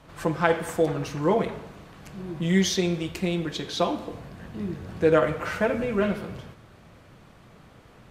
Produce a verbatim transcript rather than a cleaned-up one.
from high-performance rowing mm. using the Cambridge example mm. that are incredibly relevant.